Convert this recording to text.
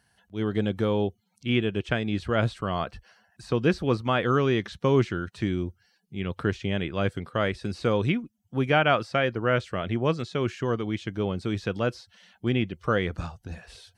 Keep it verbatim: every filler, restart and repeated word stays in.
We were going to go eat at a Chinese restaurant. So this was my early exposure to, you know, Christianity, life in Christ. And so he, we got outside the restaurant. He wasn't so sure that we should go in. So he said, let's, we need to pray about this.